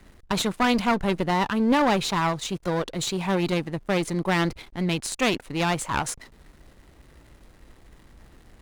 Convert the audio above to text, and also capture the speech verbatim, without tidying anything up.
I shall find help over there, I know I shall, she thought as she hurried over the frozen ground and made straight for the ice house.